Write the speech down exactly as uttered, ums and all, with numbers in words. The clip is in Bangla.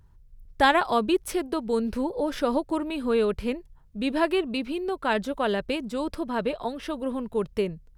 তাঁরা অবিচ্ছেদ্য বন্ধু ও সহকর্মী হয়ে ওঠেন, বিভাগের বিভিন্ন কার্যকলাপে যৌথভাবে অংশগ্রহণ করতেন।